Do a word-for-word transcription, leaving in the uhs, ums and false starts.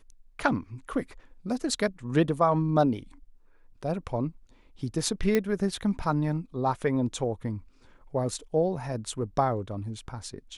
Come, quick, let us get rid of our money." Thereupon he disappeared with his companion, laughing and talking, whilst all heads were bowed on his passage.